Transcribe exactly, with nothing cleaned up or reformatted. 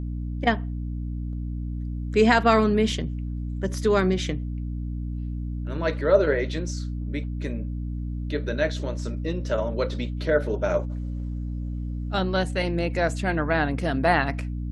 Yeah. We have our own mission. Let's do our mission. Unlike your other agents, we can give the next one some intel on what to be careful about. Unless they make us turn around and come back.